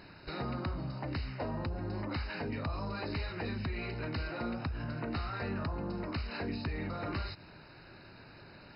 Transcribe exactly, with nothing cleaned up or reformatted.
You always get me feeling better, and I know you stay by my side.